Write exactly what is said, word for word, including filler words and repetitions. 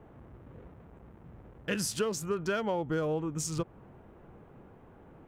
It's just the demo build. This is a